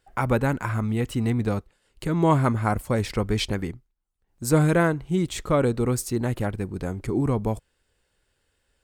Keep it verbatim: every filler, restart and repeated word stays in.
ابداً اهمیتی نمیداد که ما هم حرفایش را بشنویم. ظاهراً هیچ کار درستی نکرده بودم که او را با